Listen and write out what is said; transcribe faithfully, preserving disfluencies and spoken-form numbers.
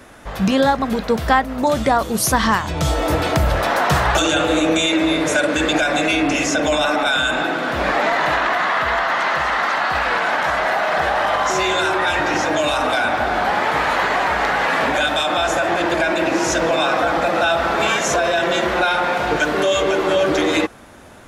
bila membutuhkan modal usaha. Yang ingin sertifikat ini disekolahkan, silahkan disekolahkan. Nggak apa-apa sertifikat ini disekolahkan, tetapi saya minta betul-betul di